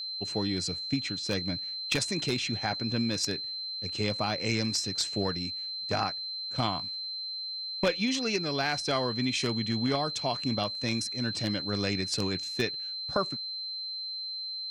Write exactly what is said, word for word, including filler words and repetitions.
for you as a featured segment, just in case you happen to miss it at K F I A M six forty dot com. But usually in the last hour of any show we do, we are talking about things entertainment related, so it fit perfectly.